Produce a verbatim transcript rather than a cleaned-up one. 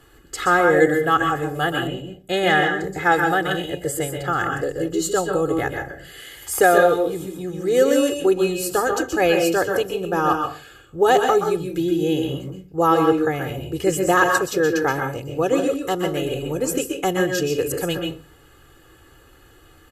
tired of not having money and have money at the same time. They just don't go together. So you, you really, when you start to pray, start thinking about what are you being while you're praying, because that's what you're attracting. What are you emanating? What is the energy that's coming